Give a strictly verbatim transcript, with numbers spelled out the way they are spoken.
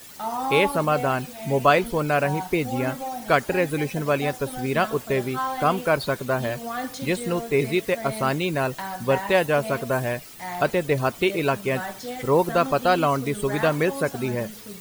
ਇਹ ਸਮਾਧਾਨ ਮੋਬਾਈਲ ਫੋਨਾਂ ਰਾਹੀਂ ਭੇਜੀਆਂ ਘੱਟ ਰੈਜ਼ੋਲਿਊਸ਼ਨ ਵਾਲੀਆਂ ਤਸਵੀਰਾਂ ਉੱਤੇ ਵੀ ਕੰਮ ਕਰ ਸਕਦਾ ਹੈ, ਜਿਸ ਨੂੰ ਤੇਜ਼ੀ ਤੇ ਆਸਾਨੀ ਨਾਲ ਵਰਤਿਆ ਜਾ ਸਕਦਾ ਹੈ ਅਤੇ ਦਿਹਾਤੀ ਇਲਾਕਿਆਂ 'ਚ ਰੋਗ ਦਾ ਪਤਾ ਲਾਉਣ ਦੀ ਸੁਵਿਧਾ ਮਿਲ ਸਕਦੀ ਹੈ।